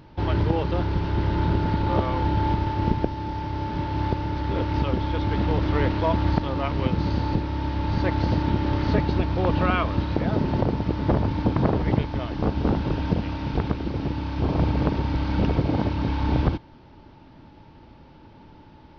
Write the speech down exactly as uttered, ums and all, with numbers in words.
Much water. So, it's good. So it's just before three o'clock. So that was six, six and a quarter hours. Yeah. Very good guy.